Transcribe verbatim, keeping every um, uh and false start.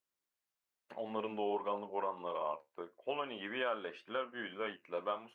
Onların doğurganlık oranları arttı. Koloni gibi yerleştiler, büyüdüler, gittiler. Ben bu